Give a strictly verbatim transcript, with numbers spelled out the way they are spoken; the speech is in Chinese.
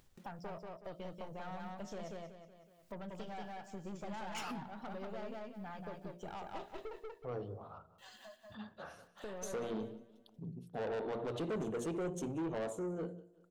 当做耳边风这样，而且我们听了十几分钟，然后我们又在拿一个比较。对嘛？对。所以，我我我我觉得你的这个经历哦是